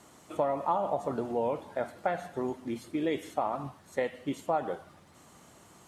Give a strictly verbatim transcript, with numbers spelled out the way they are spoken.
"From all over the world have passed through this village, son," said his father.